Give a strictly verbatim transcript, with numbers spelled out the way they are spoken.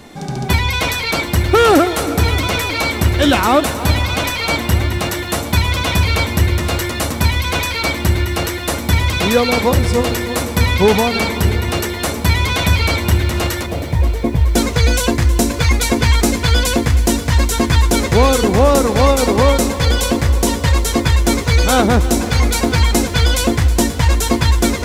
العب يلا فرصة وبانا ور ور ور ور ها ها